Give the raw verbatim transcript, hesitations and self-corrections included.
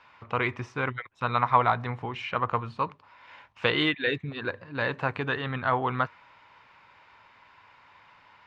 طريقة السيرف مثلا اللي انا احاول اعدي من فوق الشبكة بالظبط. فايه لقيتني لقيتها كده ايه من اول